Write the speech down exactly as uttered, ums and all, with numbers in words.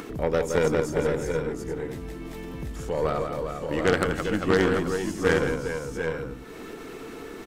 all that sand is gonna fall out. But you're gonna have two grades of sand.